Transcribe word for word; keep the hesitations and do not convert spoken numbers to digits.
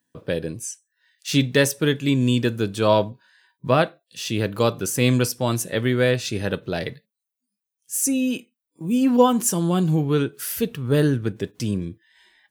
parents. She desperately needed the job, but she had got the same response everywhere she had applied. See, we want someone who will fit well with the team.